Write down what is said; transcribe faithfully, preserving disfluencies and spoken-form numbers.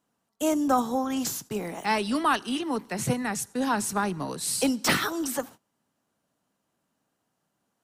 in the Holy Spirit. Jumal ilmutas ennast pühas vaimus. In tongues of